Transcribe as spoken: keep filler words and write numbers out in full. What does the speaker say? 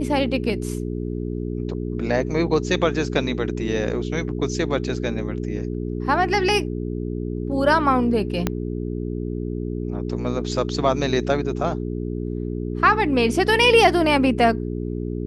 सारी टिकट्स। तो ब्लैक में भी खुद से परचेस करनी पड़ती है, उसमें भी खुद से परचेस करनी पड़ती है। हाँ मतलब लाइक पूरा अमाउंट देके। हाँ तो मतलब सबसे बाद में लेता भी तो था। हाँ बट मेरे से तो नहीं लिया तूने अभी तक।